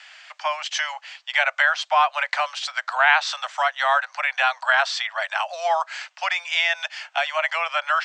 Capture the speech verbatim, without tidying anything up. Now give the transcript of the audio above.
Opposed to you got a bare spot when it comes to the grass in the front yard and putting down grass seed right now, or putting in, uh, you want to go to the nursery